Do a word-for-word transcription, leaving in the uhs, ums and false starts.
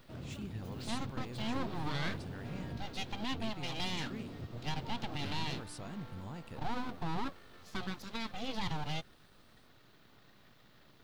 She held a spray of flowers in her hand, maybe off the tree. I never saw anything like it.